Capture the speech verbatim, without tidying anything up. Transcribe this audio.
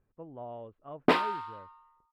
the laws of physics.